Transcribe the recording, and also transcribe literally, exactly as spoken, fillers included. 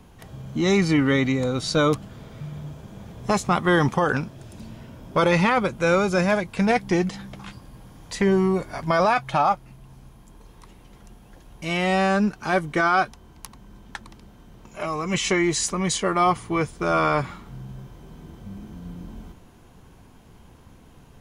Yaesu radio, so that's not very important. What I have it though is I have it connected to my laptop, and I've got, oh, let me show you, let me start off with uh,